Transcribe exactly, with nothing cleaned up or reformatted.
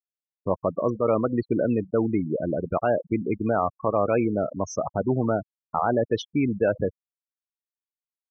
فقد أصدر مجلس الأمن الدولي الأربعاء بالإجماع قرارين، نص أحدهما على تشكيل بعثة